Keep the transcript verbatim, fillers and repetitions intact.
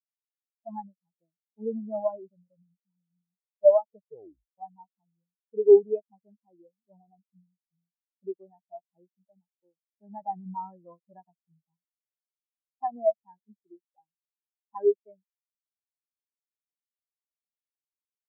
평안히 가게. 우리는 여호와의 이름으로 맹세하오니 여호와께서 우리와 나 사이에 그리고 우리의 가정 사이에 영원한 친밀이시니. 그리고 나서 다윗은 떠났고 요나단은 마을로 돌아갔습니다. 사무엘상 이십일 장. 다윗은